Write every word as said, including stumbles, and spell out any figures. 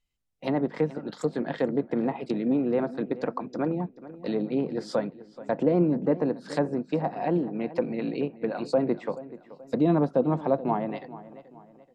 هنا بتخص بتخصم اخر بت من ناحيه اليمين اللي هي مثلا البت رقم ثمانية للايه للساين، فتلاقي ان الداتا اللي بتتخزن فيها اقل من من الايه بالانسايند تشارت، فدي انا بستخدمها في حالات معينه يعني.